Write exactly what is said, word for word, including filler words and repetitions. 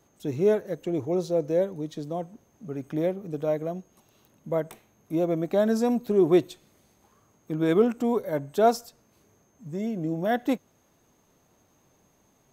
So, here actually holes are there, which is not very clear in the diagram, but we have a mechanism through which we will be able to adjust the pneumatic